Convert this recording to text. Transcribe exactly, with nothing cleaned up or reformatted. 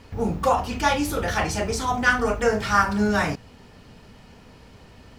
หมู่เกาะที่ใกล้ที่สุดนะคะดิฉันไม่ชอบนั่งรถเดินทางเหนื่อย